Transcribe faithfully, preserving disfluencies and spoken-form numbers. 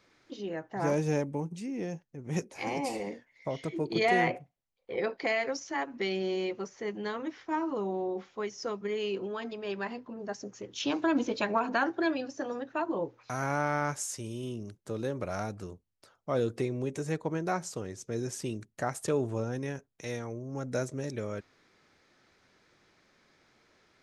Dia, Já tá? já é bom dia, é verdade. É. Falta pouco E aí, tempo. eu quero saber, você não me falou, foi sobre um anime aí, uma recomendação que você tinha pra mim, você tinha guardado pra mim, você não me falou. Ah, sim, tô lembrado. Olha, eu tenho muitas recomendações, mas assim, Castlevania é uma das melhores.